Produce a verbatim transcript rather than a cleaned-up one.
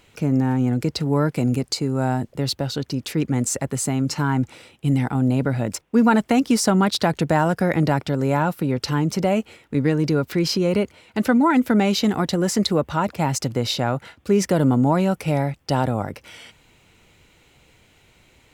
can uh, you know get to work and get to uh, their specialty treatments at the same time in their own neighborhoods. We want to thank you so much, Doctor Balaker and Doctor Liao, for your time today. We really do appreciate it. And for more information or to listen to a podcast of this show, please go to memorial care dot org.